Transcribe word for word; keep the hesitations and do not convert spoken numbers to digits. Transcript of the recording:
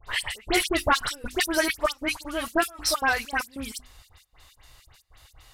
Qu'est-ce qui est passé? Est-ce que vous allez pouvoir découvrir demain soir avec la vie?